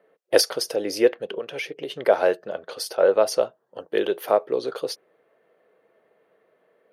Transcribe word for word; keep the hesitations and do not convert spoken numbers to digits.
Es kristallisiert mit unterschiedlichen Gehalten an Kristallwasser und bildet farblose Kristalle.